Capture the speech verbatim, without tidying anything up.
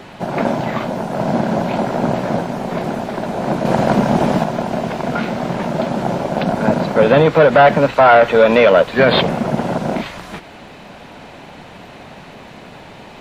That's good. Then you put it back in the fire to anneal it. Yes, sir.